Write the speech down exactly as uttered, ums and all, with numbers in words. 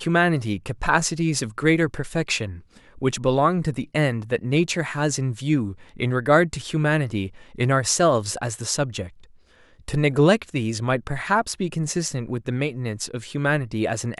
humanity capacities of greater perfection, which belong to the end that nature has in view in regard to humanity in ourselves as the subject. To neglect these might perhaps be consistent with the maintenance of humanity as an